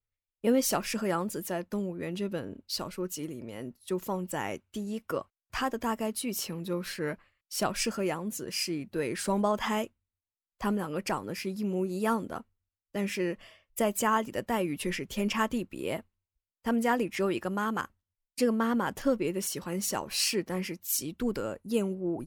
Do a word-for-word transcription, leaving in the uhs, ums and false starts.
因为小诗和杨子在《动物园》这本小说集里面就放在第一个，它的大概剧情就是小诗和杨子是一对双胞胎，他们两个长得是一模一样的，但是在家里的待遇却是天差地别。他们家里只有一个妈妈，这个妈妈特别的喜欢小诗，但是极度的厌恶